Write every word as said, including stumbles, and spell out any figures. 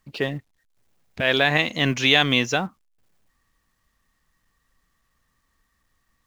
ठीक है। पहला है एंड्रिया मेजा।